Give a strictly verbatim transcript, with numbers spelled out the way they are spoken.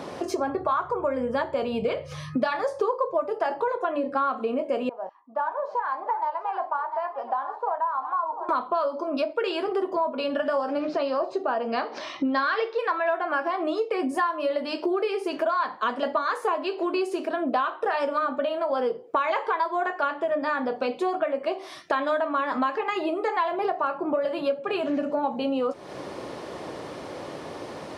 வந்து பார்க்கும் பொழுதுதான் தெரியுது தனுஷ் தூக்கு போட்டு தற்கொலை பண்ணிருக்கான் அப்படின்னு தெரிய வருது. தனுஷ அந்த நிலைமையில பார்த்த தனுஷோட அம்மாவுக்கும் அப்பாவுக்கும் எப்படி இருந்திருக்கும் அப்படின்றத ஒரு நிமிஷம் யோசிச்சு பாருங்க. நாளைக்கு நம்மளோட மகன் நீட் எக்ஸாம் எழுதி கூடிய சீக்கிரம் அதுல பாஸ் ஆகி கூடிய சீக்கிரம் டாக்டர் ஆயிடுவான் அப்படின்னு ஒரு பல கனவோட காத்திருந்த அந்த பெற்றோர்களுக்கு தன்னோட மகனை இந்த நிலைமையில பார்க்கும் பொழுது எப்படி இருந்திருக்கும் அப்படின்னு யோசி